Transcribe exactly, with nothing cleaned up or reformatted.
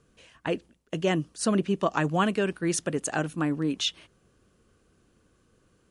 I again, so many people, I want to go to Greece, but it's out of my reach.